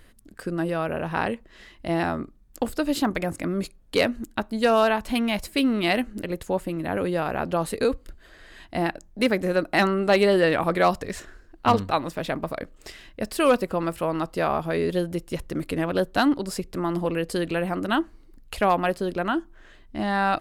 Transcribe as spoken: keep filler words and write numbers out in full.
kunna göra det här. Eh, ofta får kämpa ganska mycket. Att göra, att hänga ett finger, eller två fingrar och göra, dra sig upp. Eh, det är faktiskt den enda grejen jag har gratis. Allt mm. annat får jag kämpa för. Jag tror att det kommer från att jag har ju ridit jättemycket när jag var liten. Och då sitter man och håller i tyglar i händerna. Kramar i tyglarna. Eh,